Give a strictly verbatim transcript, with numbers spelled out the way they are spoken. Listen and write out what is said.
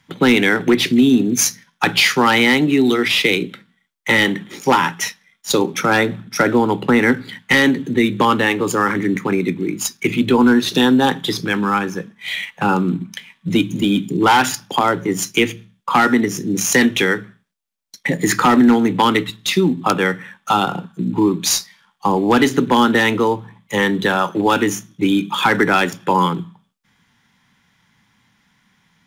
planar, which means a triangular shape and flat. So tri trigonal planar, and the bond angles are one hundred twenty degrees. If you don't understand that, just memorize it. Um, the, the last part is if carbon is in the center, is carbon only bonded to two other uh, groups? Uh, what is the bond angle, and uh, what is the hybridized bond?